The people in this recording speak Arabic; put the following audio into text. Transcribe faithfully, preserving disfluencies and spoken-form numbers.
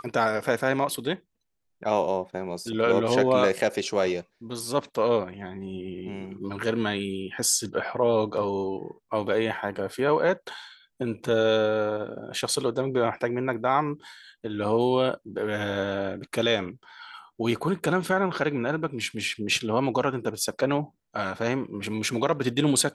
انت فا- فاهم اقصد ايه؟ اه اه فاهم قصدك، اللي اللي هو اللي هو بشكل خافي شوية. بالظبط، اه يعني مم. من غير ما يحس بإحراج او او بأي حاجة. في اوقات انت الشخص اللي قدامك بيبقى محتاج منك دعم، اللي هو ب- بالكلام، ويكون الكلام فعلا خارج من قلبك، مش مش مش اللي هو مجرد انت بتسكنه، آه فاهم، مش مش مجرد بتديله مسكن